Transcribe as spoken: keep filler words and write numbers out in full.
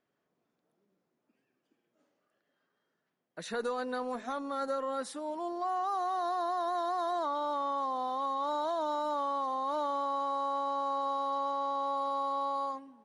أشهد أن محمد رسول الله